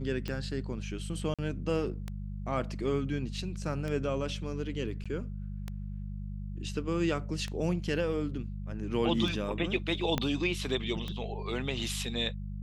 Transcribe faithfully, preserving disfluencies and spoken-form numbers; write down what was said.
gereken şeyi konuşuyorsun. Sonra da artık öldüğün için seninle vedalaşmaları gerekiyor. İşte böyle yaklaşık on kere öldüm. Hani rol O duygu, icabı. peki, peki o duyguyu hissedebiliyor musun? O ölme hissini